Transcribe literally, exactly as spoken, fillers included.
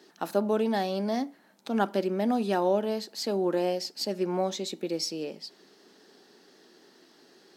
Αυτό μπορεί να είναι το να περιμένω για ώρες σε ουρές, σε δημόσιες υπηρεσίες.